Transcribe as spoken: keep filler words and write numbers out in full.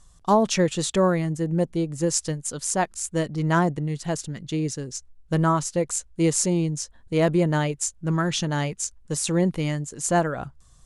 All church historians admit the existence of sects that denied the New Testament Jesus. The Gnostics, the Essenes, the Ebionites, the Marcionites, the Cerinthians, et cetera.